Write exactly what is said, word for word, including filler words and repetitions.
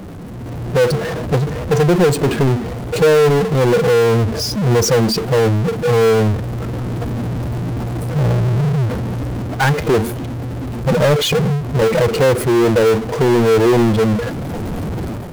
But there's a difference between caring in, a, in the sense of a, um, active an action, like I care for you by cleaning your rooms and